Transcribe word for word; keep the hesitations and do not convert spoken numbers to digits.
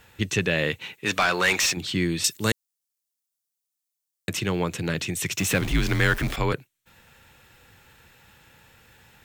today is by Langston Hughes. nineteen oh one to nineteen sixty-seven. He was an American poet.